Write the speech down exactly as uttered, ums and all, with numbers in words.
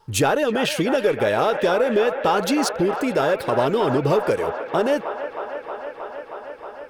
જ્યારે અમે શ્રીનગર ગયા ત્યારે મેં તાજી સ્ફૂર્તિદાયક હવાનો અનુભવ કર્યો અને